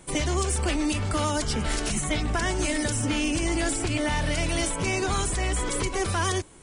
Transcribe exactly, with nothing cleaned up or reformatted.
Seduzco en mi coche, que se empañen los vidrios y la regla es que goces si te falta.